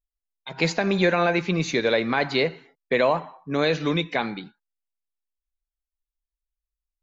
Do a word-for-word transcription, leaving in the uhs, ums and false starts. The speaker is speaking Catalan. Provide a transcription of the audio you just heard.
Aquesta millora en la definició de la imatge, però, no és l'únic canvi.